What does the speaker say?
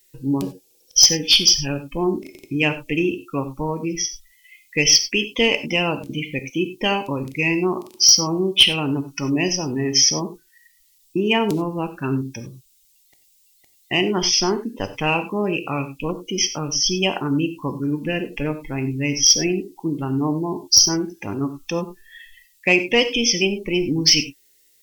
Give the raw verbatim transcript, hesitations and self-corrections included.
serĉis helpon ja pli klopodis, ke spite de la difektita orgeno sonu ĉe la noktomeza meso iam nova kanto. En la sankta tago li alportis al sia amiko Gruber proprajn versojn kun la nomo Sankta Nokto kaj petis lin pri muziko.